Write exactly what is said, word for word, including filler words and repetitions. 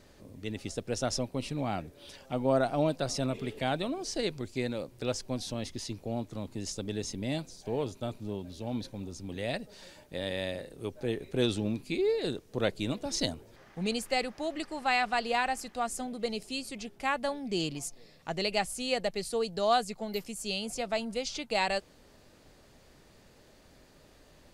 o benefício da prestação continuada. Agora, onde está sendo aplicado, eu não sei, porque no, pelas condições que se encontram aqueles estabelecimentos, todos, tanto do, dos homens como das mulheres, é, eu pre, presumo que por aqui não está sendo. O Ministério Público vai avaliar a situação do benefício de cada um deles. A Delegacia da Pessoa Idosa e com Deficiência vai investigar a